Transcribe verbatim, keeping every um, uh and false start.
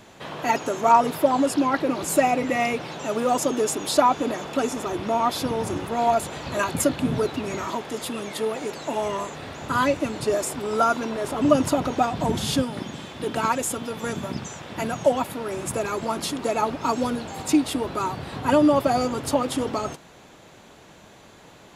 at the Raleigh Farmers Market on Saturday, and we also did some shopping at places like Marshall's and Ross, and I took you with me, and I hope that you enjoy it all. I am just loving this. I'm going to talk about Oshun, the goddess of the river, and the offerings that I want you that I, I want to teach you about. I don't know if I ever taught you about